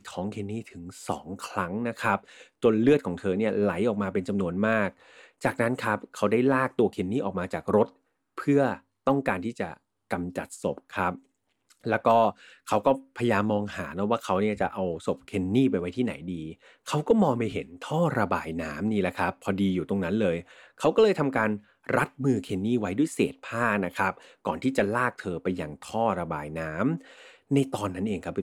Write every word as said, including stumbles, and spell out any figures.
ท้องเคนนี่ถึงสองครั้งนะครับจนเลือดของเธอเนี่ยไหลออกมาเป็นจำนวนมากจากนั้นครับเขาได้ลากตัวเคนนี่ออกมาจากรถเพื่อต้องการที่จะกำจัดศพครับแล้วก็เขาก็พยายามมองหานะว่าเขาเนี่ยจะเอาศพเคนนี่ไปไว้ที่ไหนดีเขาก็มองไปเห็นท่อระบายน้ำนี่แหละครับพอดีอยู่ตรงนั้นเลยเขาก็เลยทำการรัดมือเคนนี่ไว้ด้วยเศษผ้านะครับก่อนที่จะลากเธอไปยังท่อระบายน้ำในตอนนั้นเองครับ